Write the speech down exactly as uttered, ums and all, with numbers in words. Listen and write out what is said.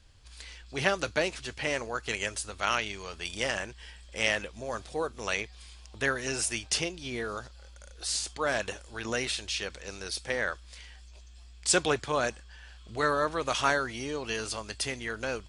We have the Bank of Japan working against the value of the yen, and more importantly, there is the ten-year spread relationship in this pair. Simply put, wherever the higher yield is on the ten-year note,